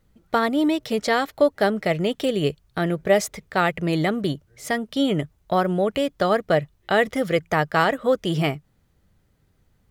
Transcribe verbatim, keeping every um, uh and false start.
पानी में खिंचाव को कम करने के लिए अनुप्रस्थ काट में लंबी, संकीर्ण और मोटे तौर पर अर्ध वृत्ताकार होती हैं।